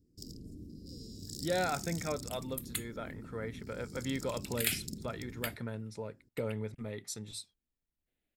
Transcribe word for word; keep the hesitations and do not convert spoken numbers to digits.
Yeah, I think I'd I'd love to do that in Croatia. But have, have you got a place that you'd recommend, like going with mates and just